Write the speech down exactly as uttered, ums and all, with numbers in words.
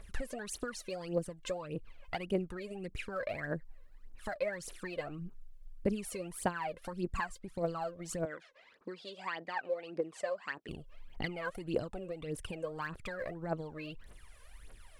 prisoner's first feeling was of joy at again breathing the pure air, for air is freedom. But he soon sighed, for he passed before La Reserve, where he had that morning been so happy, and now through the open windows came the laughter and revelry